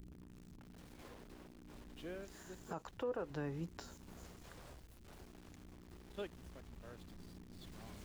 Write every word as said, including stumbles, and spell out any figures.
А кто родовид?